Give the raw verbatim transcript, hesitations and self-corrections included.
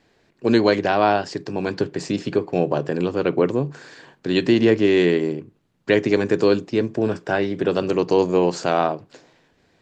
Uno igual graba ciertos momentos específicos como para tenerlos de recuerdo, pero yo te diría que prácticamente todo el tiempo uno está ahí, pero dándolo todo, o sea,